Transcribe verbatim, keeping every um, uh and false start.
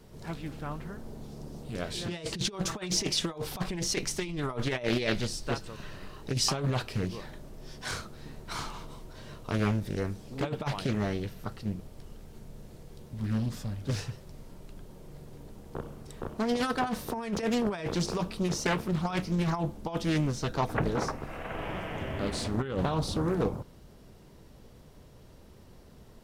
Have you found her? Yeah, she... yeah, because you're a twenty-six-year-old fucking a sixteen-year-old. Yeah, yeah, just... That's okay. He's so lucky. I envy him. Go back in there, you fucking... We'll find her. Well, you're not going to find anywhere, just locking yourself and hiding your whole body in the sarcophagus. How surreal. How surreal.